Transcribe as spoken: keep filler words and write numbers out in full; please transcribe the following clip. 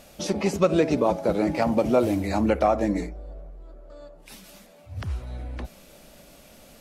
किस बदले की बात कर रहे हैं कि हम बदला लेंगे, हम लटा देंगे?